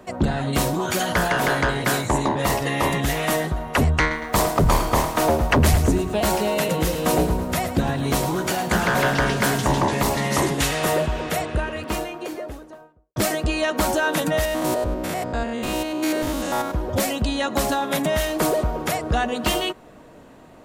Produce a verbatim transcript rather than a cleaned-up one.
Kalibuka kabene sipetele Sipetele Kalibuka kabene sipetele Kuriki ya kutamene Kuriki ya kutamene Kuriki